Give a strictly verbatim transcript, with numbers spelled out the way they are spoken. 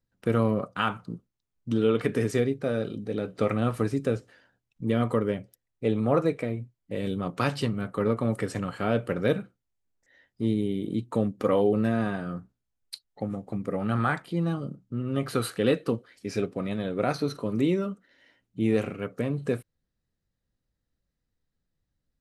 Pero, ah, lo que te decía ahorita de, de la tornada de fuercitas, ya me acordé. El Mordecai, el mapache, me acuerdo como que se enojaba de perder y, y compró una, como compró una máquina, un, un exoesqueleto y se lo ponía en el brazo escondido y de repente